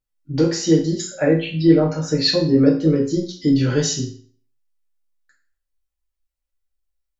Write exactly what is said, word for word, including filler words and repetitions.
Doxiadis a étudié l'intersection des mathématiques et du récit.